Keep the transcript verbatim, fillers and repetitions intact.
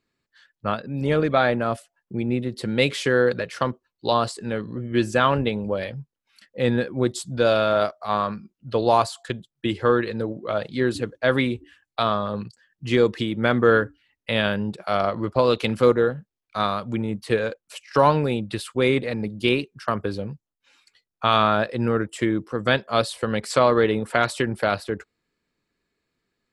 Not nearly by enough. We needed to make sure that Trump lost in a resounding way, in which the um, the loss could be heard in the uh, ears of every um, G O P member and uh, Republican voter. Uh, we need to strongly dissuade and negate Trumpism uh, in order to prevent us from accelerating faster and faster